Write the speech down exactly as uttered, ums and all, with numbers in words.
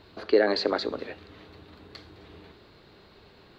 adquieran ese máximo nivel.